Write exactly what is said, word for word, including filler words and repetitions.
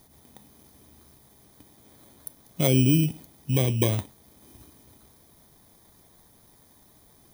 али баба